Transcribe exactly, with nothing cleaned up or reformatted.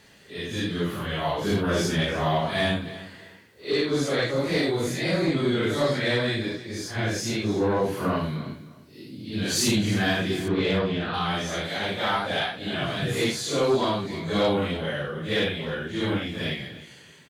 it didn't do it for me at all. It didn't resonate at all. And it was like, okay, well, it's an alien movie, but it's also an alien that is kind of seeing the world from, you know, seeing humanity through alien eyes. Like, I got that, you know, and it takes so long to go anywhere or get anywhere or do anything.